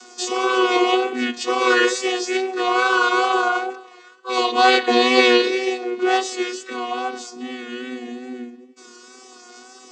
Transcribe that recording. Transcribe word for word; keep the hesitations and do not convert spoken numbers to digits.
rejoices in God. Oh, my name, precious God's name.